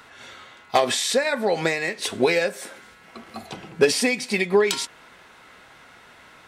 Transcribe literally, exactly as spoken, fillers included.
of several minutes with the sixty degrees.